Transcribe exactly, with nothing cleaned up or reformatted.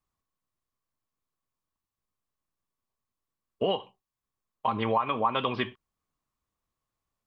哦，啊，你玩的玩的东西